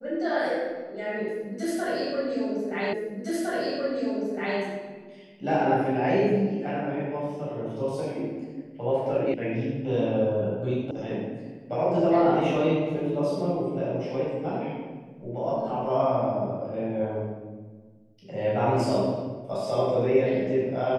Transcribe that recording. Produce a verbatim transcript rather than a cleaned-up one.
وانت يعني بتفطر ايه كل يوم في العادي بتفطر ايه كل يوم في العادي؟ لا، انا في العادي انا بحب افطر فطار صحي. فبفطر ايه؟ بجيب آه، بيض، تمام. بحط طبعا حلو. عليه شوية فلفل اسمر وفلا- وشوية ملح. وبقطع مم. بقى آه، آه، بعمل سلطة. فالسلطة ديت حلو. بتبقى